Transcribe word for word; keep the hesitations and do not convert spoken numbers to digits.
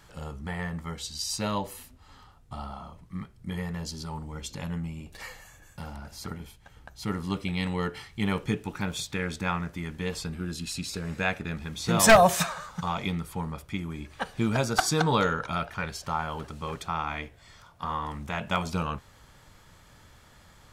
of man versus self, uh, man as his own worst enemy, uh, sort of sort of looking inward. You know, Pitbull kind of stares down at the abyss, and who does he see staring back at him? Himself. Himself. uh, in the form of Pee-wee, who has a similar uh, kind of style with the bow tie. Um, that, that was done on